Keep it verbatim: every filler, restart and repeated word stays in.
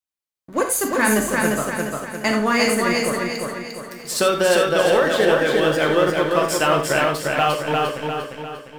What's the premise, What's the premise of the book, and why is it important? So the, so the, the origin of it was I wrote a book called Soundtracks about, about